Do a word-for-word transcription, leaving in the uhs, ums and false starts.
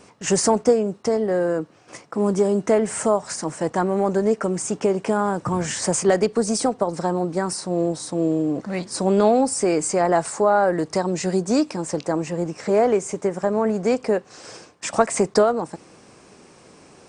Je sentais une telle, euh, comment dire, une telle force en fait. À un moment donné, comme si quelqu'un, quand je, ça, la déposition porte vraiment bien son son, oui. son nom. C'est à la fois le terme juridique, hein, c'est le terme juridique réel, et c'était vraiment l'idée que, je crois que cet homme, en fait.